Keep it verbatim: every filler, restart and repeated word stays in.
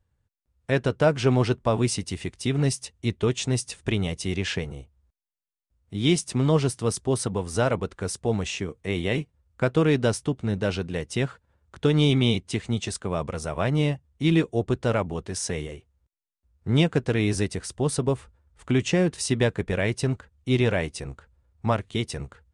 Это также может повысить эффективность и точность в принятии решений. Есть множество способов заработка с помощью эй ай, которые доступны даже для тех, кто не имеет технического образования или опыта работы с эй ай. Некоторые из этих способов включают в себя копирайтинг и рерайтинг, маркетинг,